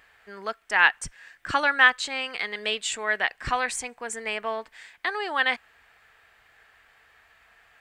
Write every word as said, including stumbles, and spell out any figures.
and looked at color matching and made sure that color sync was enabled, and we went ahead